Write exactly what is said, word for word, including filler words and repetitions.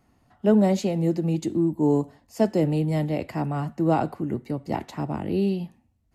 လုပ်ငန်းရှင်အမျိုးသမီးတူကိုဆက်သွယ်မေးမြန်းတဲ့အခါမှာသူကအခုလိုပြောပြထားပါတယ်